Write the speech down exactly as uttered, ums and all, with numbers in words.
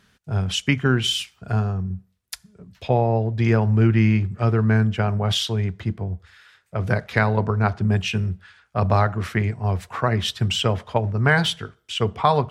uh, speakers, um, Paul, D L Moody, other men, John Wesley, people of that caliber, not to mention a biography of Christ himself called The Master. So